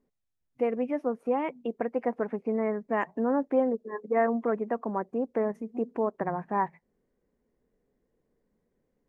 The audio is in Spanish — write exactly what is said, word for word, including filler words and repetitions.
Servicio social y prácticas profesionales. O sea, no nos piden desarrollar un proyecto como a ti, pero sí tipo trabajar.